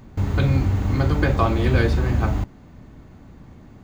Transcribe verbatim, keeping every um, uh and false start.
มันมันต้องเป็นตอนนี้เลยใช่ไหมครับ